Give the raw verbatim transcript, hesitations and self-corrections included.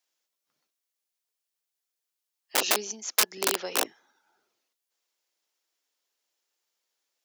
жизнь с подливой